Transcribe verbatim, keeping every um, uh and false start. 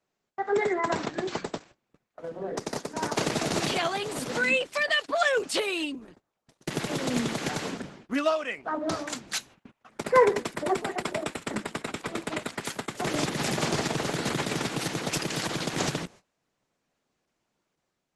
Killing spree for the blue team! Reloading!